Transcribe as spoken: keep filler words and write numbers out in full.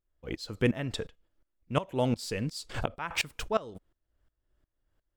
boys have been entered. Not long since, a batch of twelve